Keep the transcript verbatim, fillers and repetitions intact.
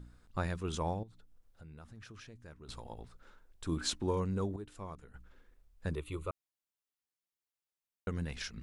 I have resolved, and nothing shall shake that resolve, to explore no whit farther, and if you vow determination,